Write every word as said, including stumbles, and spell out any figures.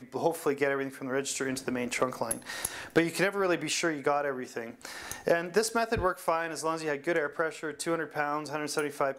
hopefully get everything from the register into the main trunk line. But you can never really be sure you got everything. And this method worked fine as long as you had good air pressure, two hundred pounds, one hundred seventy-five